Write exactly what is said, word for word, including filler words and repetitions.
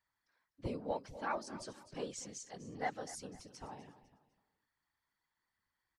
They walk thousands of paces and never seem to tire.